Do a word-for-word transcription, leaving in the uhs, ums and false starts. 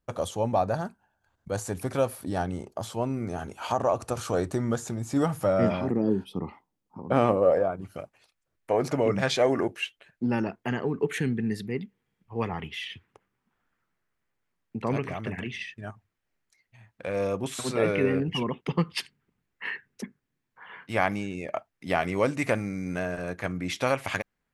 لك أسوان بعدها. بس الفكرة في يعني أسوان يعني حر أكتر شويتين بس من سيوة ف هي حر قوي بصراحه. هقول لك اه يعني ف... فقلت ما إن- أقولهاش أول أوبشن. لا لا، انا اول اوبشن بالنسبه لي هو العريش. انت طيب عمرك يا عم رحت أنت العريش؟ يعني. آه انا بص متاكد ان آه انت ما مش رحتهاش. يعني يعني والدي كان آه كان بيشتغل في حاجات